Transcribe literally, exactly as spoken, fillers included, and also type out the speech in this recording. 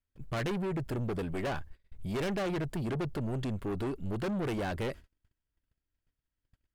படைவீடு திரும்புதல் விழா இரண்டாயிரத்து இருபத்து மூன்றின் போது முதன்முறையாக